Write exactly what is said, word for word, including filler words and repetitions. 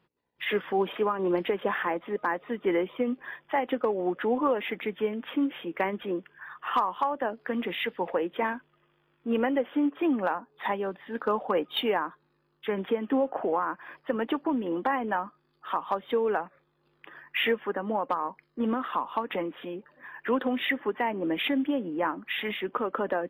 师父希望你们这些孩子把自己的心在这个五浊恶世之间清洗干净，好好的跟着师父回家。你们的心净了，才有资格回去啊！人间多苦啊，怎么就不明白呢？好好修了。师父的墨宝，你们好好珍惜，如同师父在你们身边一样，时时刻刻的